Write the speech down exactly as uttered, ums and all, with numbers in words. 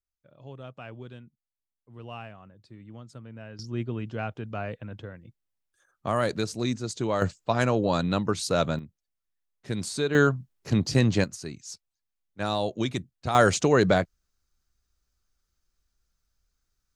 hold up, I wouldn't rely on it too. You want something that is legally drafted by an attorney. All right. This leads us to our final one, number seven. Consider contingencies. Now, we could tie our story back